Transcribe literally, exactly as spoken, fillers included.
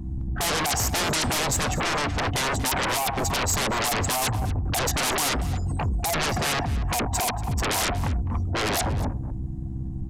Such really quick games, but a lot is going to see that as well. And it's going to work everything from top to bottom. Here we go.